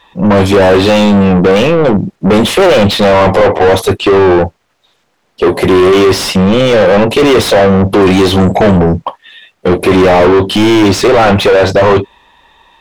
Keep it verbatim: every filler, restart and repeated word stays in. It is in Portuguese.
uma viagem bem, bem diferente, né? Uma proposta que eu, que eu criei, assim, eu não queria só um turismo comum. Eu queria algo que, sei lá, me tirasse da